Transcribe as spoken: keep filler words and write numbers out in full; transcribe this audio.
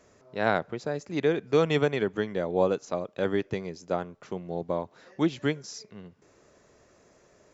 Yeah, precisely. They don't don't even need to bring their wallets out. Everything is done through mobile, which brings mm,